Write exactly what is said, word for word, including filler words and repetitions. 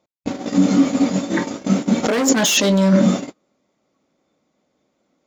Произношение.